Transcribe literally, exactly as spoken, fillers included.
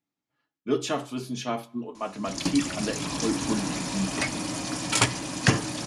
Wirtschaftswissenschaften und Mathematik an der École Polytechnique.